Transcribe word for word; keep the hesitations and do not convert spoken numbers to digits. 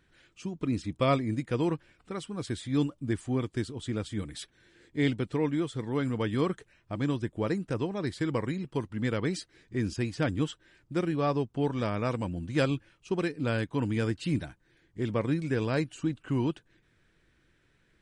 su principal indicador tras una sesión de fuertes oscilaciones. El petróleo cerró en Nueva York a menos de cuarenta dólares el barril por primera vez en seis años, derribado por la alarma mundial sobre la economía de China. El barril de Light Sweet Crude